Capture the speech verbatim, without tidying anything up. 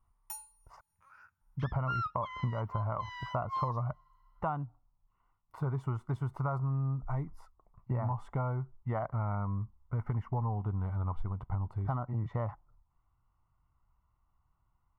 the penalty spot can go to hell, if that's all right. Done. So this was this was two thousand eight, yeah. Moscow. Yeah. Um, they finished one all, didn't it? And then obviously went to penalties. Penalties, yeah.